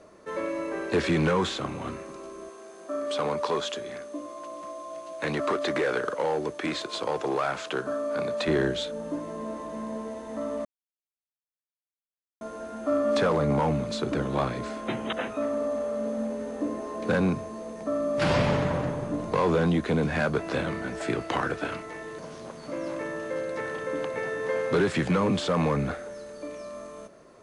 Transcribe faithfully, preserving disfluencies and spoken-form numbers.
If you know someone, someone close to you, and you put together all the pieces, all the laughter and the tears, telling moments of their life, then, well, then you can inhabit them and feel part of them. But if you've known someone